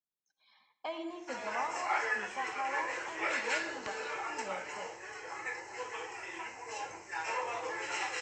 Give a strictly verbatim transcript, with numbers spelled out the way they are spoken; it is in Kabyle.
Ayen i teddreḍ di Saḥara, anagar lḥeqq i tidet.